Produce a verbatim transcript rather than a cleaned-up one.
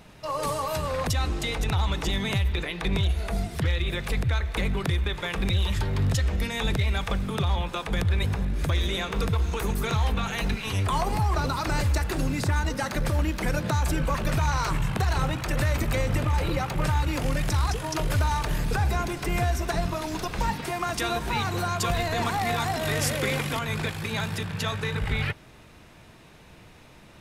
ਚਾਚੇ ਚ ਨਾਮ ਜਿਵੇਂ ਟ੍ਰੈਂਡ ਨੀ ਪੈਰੀ ਰੱਖੇ ਕਰਕੇ ਗੋਡੇ ਤੇ ਬੈਂਡ ਨੀ ਚੱਕਣੇ ਲਗੇ ਨਾ ਪੱਟੂ ਲਾਉਂਦਾ ਪੈਦ ਨੀ ਪਹਿਲੀਆਂ ਤੋਂ ਗੱਭਰੂ ਕਰਾਉਂਦਾ ਐਂਡ ਨੀ ਆਉ ਮੋੜਾ ਦਾ ਮੈਂ ਚੱਕ ਦੂ ਨਿਸ਼ਾਨ ਜੱਗ ਤੋਂ ਨਹੀਂ ਫਿਰਦਾ ਸੀ ਬੁੱਕਦਾ ਧਰਾ ਵਿੱਚ ਦੇਖ ਕੇ ਜਵਾਈ ਆਪਣਾ ਨਹੀਂ ਹੁਣ ਕਾਹ ਤੋਂ ਲੁਕਦਾ ਰਗਾ ਵਿੱਚ ਇਸ ਦੇ ਬਰੂਦ ਪੱਕੇ ਮੈਂ ਚਲਦੀ ਚਲੇ ਤੇ ਮੱਠੀ ਰੱਖਦੇ ਸਪੀਡ ਗਾਣੇ ਗੱਡੀਆਂ ਚ ਚੱਲਦੇ ਰਿਪੀਟ